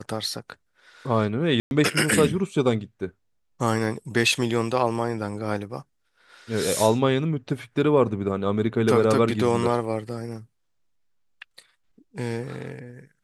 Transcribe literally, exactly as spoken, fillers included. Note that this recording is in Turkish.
atarsak. Aynen öyle. yirmi beş milyon sadece Rusya'dan gitti. Aynen, beş milyon da Almanya'dan galiba. E, e, Almanya'nın müttefikleri vardı bir de hani Amerika ile Tabii tabii, beraber bir de onlar girdiler. vardı aynen. Ee,